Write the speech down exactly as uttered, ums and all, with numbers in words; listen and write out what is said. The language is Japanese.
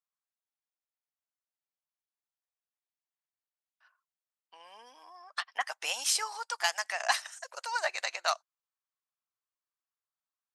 うーん、あ、なんか弁証法とか、なんか言葉だけだけど。